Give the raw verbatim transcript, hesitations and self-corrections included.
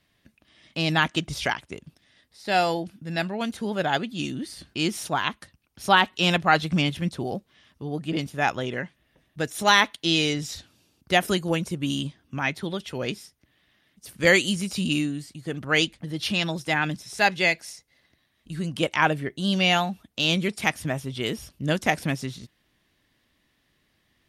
and not get distracted. So the number one tool that I would use is Slack. Slack and a project management tool. We'll get into that later. But Slack is definitely going to be my tool of choice. It's very easy to use. You can break the channels down into subjects. You can get out of your email and your text messages. No text messages.